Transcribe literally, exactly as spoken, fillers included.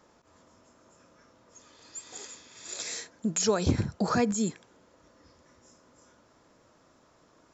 джой уходи